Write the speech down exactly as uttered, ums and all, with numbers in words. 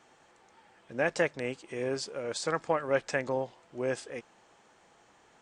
And that technique is a center point rectangle with a